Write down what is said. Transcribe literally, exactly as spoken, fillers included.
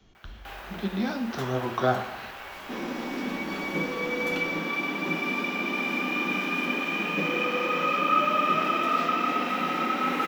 Бриллиантовая рука.